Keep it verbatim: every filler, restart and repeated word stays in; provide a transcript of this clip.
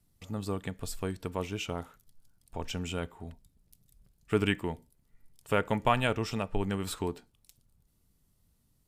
wzrokiem po swoich towarzyszach, po czym rzekł: Frederiku, twoja kompania ruszy na południowy wschód.